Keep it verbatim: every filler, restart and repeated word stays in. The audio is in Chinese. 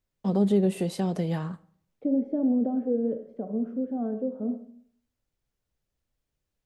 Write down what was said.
找到这个学校的呀？这个项目当时小红书上就很